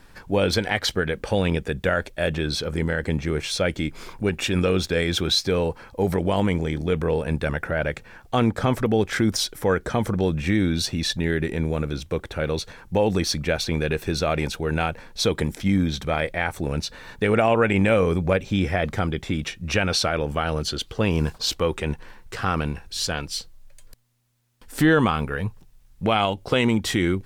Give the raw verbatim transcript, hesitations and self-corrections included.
was an expert at pulling at the dark edges of the American Jewish psyche, which in those days was still overwhelmingly liberal and democratic. Uncomfortable truths for comfortable Jews, he sneered in one of his book titles, boldly suggesting that if his audience were not so confused by affluence, they would already know what he had come to teach: genocidal violence is plain spoken common sense. Fear-mongering, while claiming to